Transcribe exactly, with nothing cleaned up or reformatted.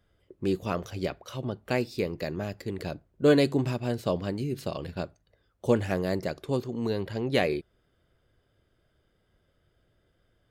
มีความขยับเข้ามาใกล้เคียงกันมากขึ้นครับโดยในกุมภาพันธ์สองพันยี่สิบสองนะครับคนหางานจากทั่วทุกเมืองทั้งใหญ่